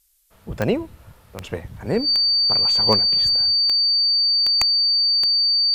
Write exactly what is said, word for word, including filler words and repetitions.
Ho teniu? Doncs bé, anem per la segona pista.